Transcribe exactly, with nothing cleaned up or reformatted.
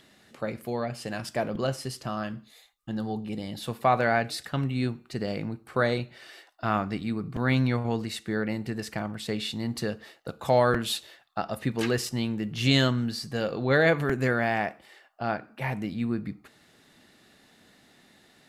Pray for us and ask God to bless this time, and then we'll get in. So, Father, I just come to you today, and we pray uh, that you would bring your Holy Spirit into this conversation, into the cars uh, of people listening, the gyms, the wherever they're at. Uh, God, that you would be